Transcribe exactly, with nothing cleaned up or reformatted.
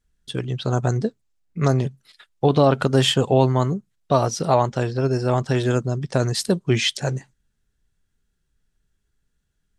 söyleyeyim sana ben de. Hani oda arkadaşı olmanın bazı avantajları, dezavantajlarından bir tanesi de bu işte hani.